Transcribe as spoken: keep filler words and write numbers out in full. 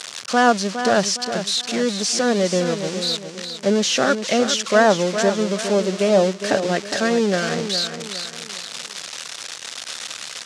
Clouds of dust obscured the sun at intervals, and the sharp-edged gravel driven before the gale cut like tiny knives.